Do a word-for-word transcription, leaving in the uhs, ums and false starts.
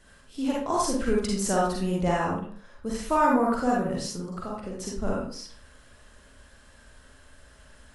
He had also proved himself to be endowed with far more cleverness than Lecoq had supposed.